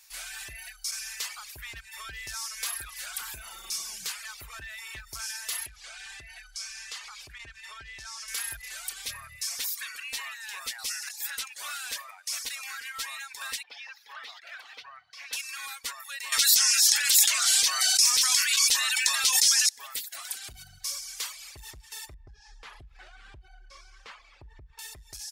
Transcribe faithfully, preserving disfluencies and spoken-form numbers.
I'm finna put it on the map. Now put a hand by that. I'm finna put it on the map. Stepping out. I tell them what. If they wanna read, I'm about to get a fresh cut. And you know I rock with Arizona special. Tomorrow beats, let them know where the fuck's going.